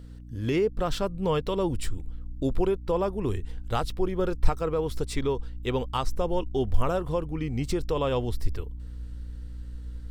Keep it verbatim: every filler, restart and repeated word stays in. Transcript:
লে প্রাসাদ নয় তলা উঁচু। উপরের তলাগুলোয় রাজপরিবারের থাকার ব্যবস্থা ছিল এবং আস্তাবল ও ভাঁড়ার ঘরগুলি নীচের তলায় অবস্থিত।